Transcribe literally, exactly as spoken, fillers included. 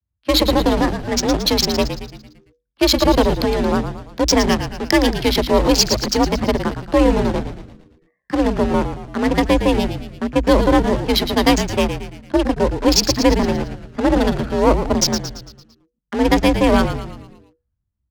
給食ボトルが話の中心です。給食ボトルというのは、どちらがいかに給食を美味しく味わって食べるかというものです。神野くんも甘利田先生に負けず劣らず給食が大好きで、とにかく美味しく食べるために様々な工夫を凝らします。甘利田先生は